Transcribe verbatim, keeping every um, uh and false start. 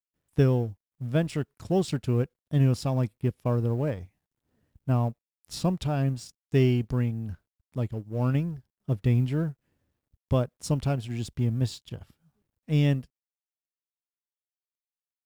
they'll venture closer to it and it'll sound like you get farther away. Now, sometimes they bring like a warning of danger, but sometimes they're just being mischief. And